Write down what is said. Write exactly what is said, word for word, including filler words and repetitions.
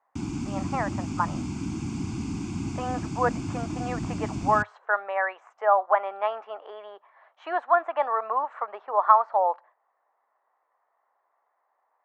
the inheritance money. Things would continue to get worse for Mary still when in nineteen eighty, she was once again removed from the Huell household.